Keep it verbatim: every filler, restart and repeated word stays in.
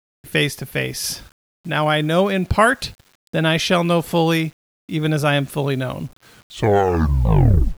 face to face. Now I know in part, then I shall know fully, even as I am fully known. So I know.